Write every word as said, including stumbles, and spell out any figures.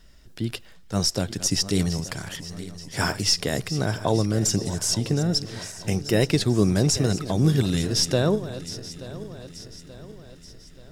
piek, dan stuikt het systeem in elkaar. Ga eens kijken naar alle mensen in het ziekenhuis en kijk eens hoeveel mensen met een andere levensstijl